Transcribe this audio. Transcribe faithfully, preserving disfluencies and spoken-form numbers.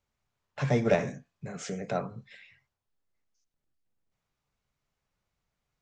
高いぐらいなんですよね、多分。